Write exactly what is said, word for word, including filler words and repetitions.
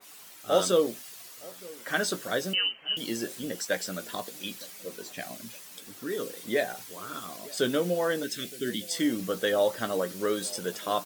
Um, also, also kind of surprising, is it Phoenix deck's in the top eight of this challenge. Really? Yeah. Wow. So no more in the top thirty-two, but they all kind of like rose to the top